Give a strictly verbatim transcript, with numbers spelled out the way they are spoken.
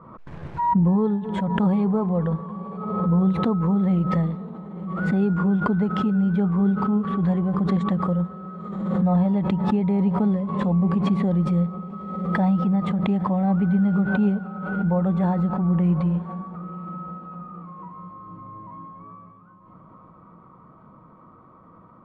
भूल छोट हो बा बड़ भूल तो भूल होता है से भूल को देखी निज भूल को सुधारिबा को चेष्टा कर नहेले टिकिए डेरी कले सबकिछि सरी जाए कहीं छोटिया कणा भी दिने गोटे बड़ जहाज को बुड़े दिए।